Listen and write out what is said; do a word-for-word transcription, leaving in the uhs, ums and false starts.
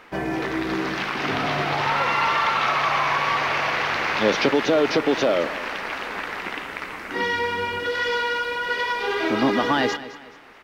Yes, triple toe, triple toe. Well, not the highest.